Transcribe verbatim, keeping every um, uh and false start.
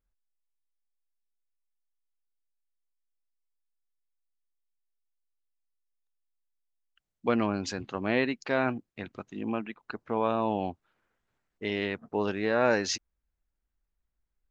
Bueno, en Centroamérica, el platillo más rico que he probado, eh, podría decir